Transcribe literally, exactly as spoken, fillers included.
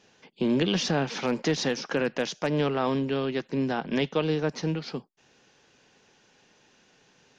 Ingelesa, frantsesa, euskara eta espainola ondo jakinda nahikoa ligatzen duzu?